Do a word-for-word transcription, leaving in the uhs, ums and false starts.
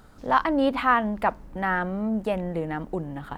แล้วอันนี้ทานกับน้ำเย็นหรือน้ำอุ่นนะคะ